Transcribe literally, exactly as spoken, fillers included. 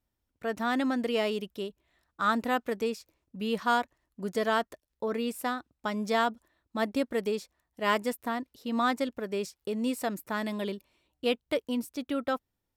പ്രധാനമന്ത്രിയായിരിക്കെ ആന്ധ്രാപ്രദേശ്, ബീഹാർ, ഗുജറാത്ത്, ഒറീസ, പഞ്ചാബ്, മധ്യപ്രദേശ്, രാജസ്ഥാൻ, ഹിമാചൽ പ്രദേശ് എന്നീ സംസ്ഥാനങ്ങളിൽ എട്ട് ഇൻസ്റ്റിറ്റ്യൂട്ട് ഓഫ്